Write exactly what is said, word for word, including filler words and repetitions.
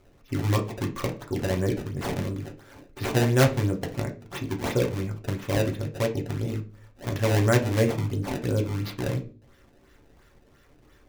She was multiply practical by nature, Missus Munden. To say nothing of the fact she could certainly have confided her trouble to me, had her imagination been disturbed in this way.